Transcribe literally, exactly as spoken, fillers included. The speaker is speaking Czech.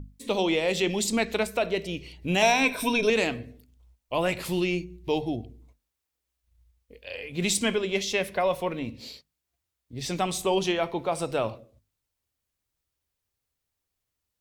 z toho je, že musíme trestat děti ne kvůli lidem, ale kvůli Bohu. Když jsme byli ještě v Kalifornii, když jsem tam sloužil jako kazatel,